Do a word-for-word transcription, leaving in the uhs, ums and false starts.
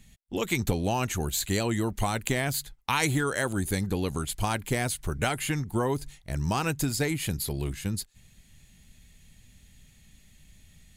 Looking to launch or scale your podcast? I Hear Everything delivers podcast production, growth, and monetization solutions